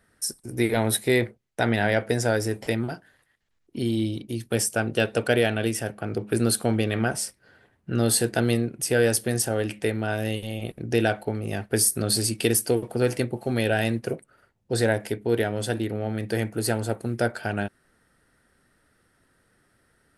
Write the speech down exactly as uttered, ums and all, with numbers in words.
S- Digamos que también había pensado ese tema y, y pues tam- ya tocaría analizar cuándo pues nos conviene más. No sé también si habías pensado el tema de, de la comida, pues no sé si quieres todo, todo el tiempo comer adentro o será que podríamos salir un momento, ejemplo, si vamos a Punta Cana.